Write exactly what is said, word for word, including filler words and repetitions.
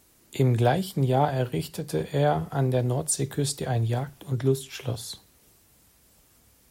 Im gleichen Jahr errichtete er an der Nordseeküste ein Jagd- und Lustschloss.